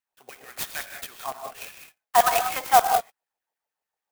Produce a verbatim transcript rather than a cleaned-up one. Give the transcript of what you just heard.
to what you're expected to accomplish. I like to tell